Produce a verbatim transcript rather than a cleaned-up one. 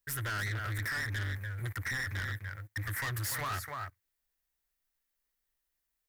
is the value of the current node with the parent node and performs a swap.